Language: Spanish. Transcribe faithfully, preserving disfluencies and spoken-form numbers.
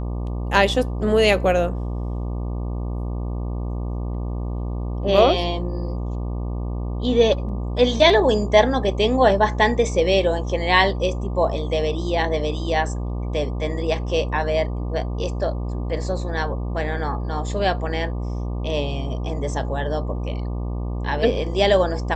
Ah, yo muy de acuerdo. Eh, y de el diálogo interno que tengo es bastante severo. En general es tipo el deberías, deberías, te, tendrías que haber esto, pero sos una... Bueno, no, no, yo voy a poner eh, en desacuerdo porque a ver, el diálogo no está